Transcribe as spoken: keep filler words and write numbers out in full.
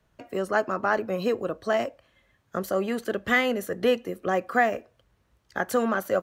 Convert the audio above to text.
Feels like my body been hit with a plaque. I'm so used to the pain, it's addictive, like crack. I tune myself